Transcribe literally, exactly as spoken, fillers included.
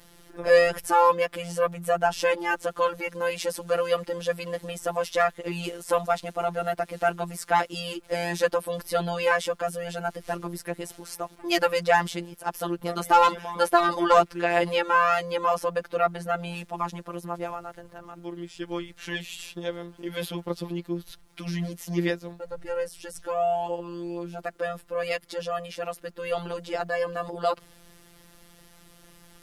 chcą jakieś zrobić zadaszenia, cokolwiek, no i się sugerują tym, że w innych miejscowościach są właśnie porobione takie targowiska i y, że to funkcjonuje, a się okazuje, że na tych targowiskach jest pusto. Nie dowiedziałam się nic, absolutnie. Dostałam, dostałam ulotkę, nie ma, nie ma osoby, która by z nami poważnie porozmawiała na ten temat. Burmistrz się boi przyjść, nie wiem, i wysłał pracowników, którzy nic nie wiedzą. To dopiero jest wszystko, że tak powiem, w projekcie, że oni się rozpytują ludzi, a dają nam ulotkę.